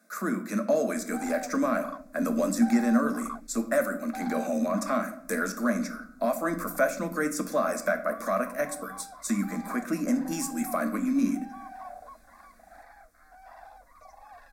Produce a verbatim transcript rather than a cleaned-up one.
Crew can always go the extra mile, and the ones who get in early so everyone can go home on time. There's Grainger, offering professional-grade supplies backed by product experts so you can quickly and easily find what you need.